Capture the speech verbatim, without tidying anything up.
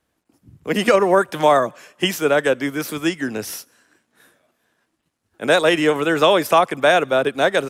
When you go to work tomorrow, he said, I got to do this with eagerness. And that lady over there is always talking bad about it, and I got to